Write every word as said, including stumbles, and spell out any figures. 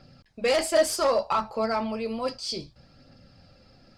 Mbese so akora murimo ki?